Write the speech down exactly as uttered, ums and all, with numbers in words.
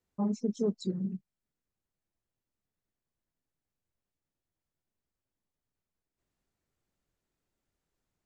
আমার সহ্য হচ্ছে না।